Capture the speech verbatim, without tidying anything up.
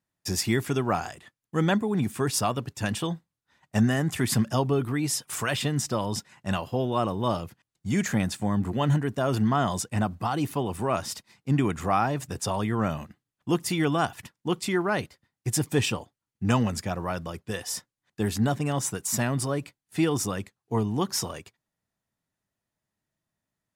is here for the ride. Remember when you first saw the potential? And then through some elbow grease, fresh installs, and a whole lot of love, you transformed one hundred thousand miles and a body full of rust into a drive that's all your own. Look to your left. Look to your right. It's official. No one's got a ride like this. There's nothing else that sounds like, feels like, or looks like